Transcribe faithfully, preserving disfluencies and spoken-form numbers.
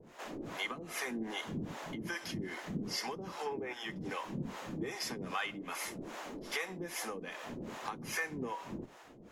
にばんせんに伊豆急下田方面行きの電車が参ります。危険ですので白線の